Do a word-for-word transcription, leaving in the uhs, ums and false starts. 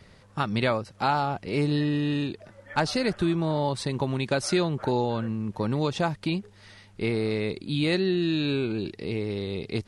Ah, mirá vos. Ah, el... Ayer estuvimos en comunicación con, con Hugo Yasky, eh, y él eh,